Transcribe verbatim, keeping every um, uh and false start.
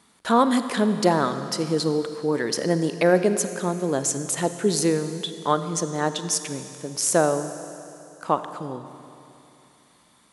Tom had come down to his old quarters, and in the arrogance of convalescence had presumed on his imagined strength, and so caught cold.